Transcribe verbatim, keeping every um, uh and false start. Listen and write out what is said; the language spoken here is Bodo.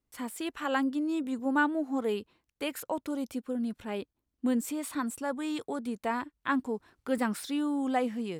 सासे फालांगिनि बिगुमा महरै, टेक्स अथ'रिटिफोरनिफ्राय मोनसे सानस्लाबै अडिटआ आंखौ गोजांस्रिउलायहोयो।